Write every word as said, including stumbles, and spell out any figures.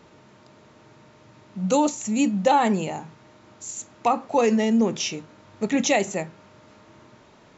До свидания. Спокойной ночи. Выключайся.